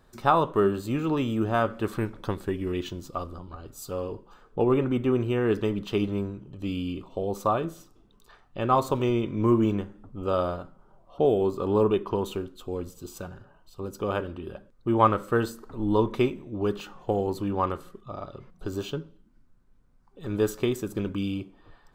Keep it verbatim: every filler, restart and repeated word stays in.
Calipers, usually you have different configurations of them, right? So what we're going to be doing here is maybe changing the hole size and also maybe moving the holes a little bit closer towards the center. So let's go ahead and do that. We want to first locate which holes we want to uh, position. In this case, it's going to be